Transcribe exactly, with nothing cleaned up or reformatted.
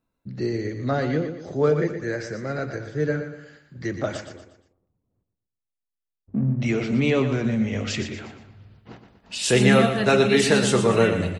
de mayo, jueves de la semana tercera de Pascua. Dios mío, ven en mi auxilio. Señor, date prisa en socorrerme.